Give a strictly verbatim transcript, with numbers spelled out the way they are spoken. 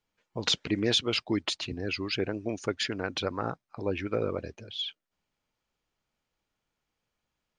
Els primers bescuits xinesos eren confeccionats a mà a l'ajuda de varetes.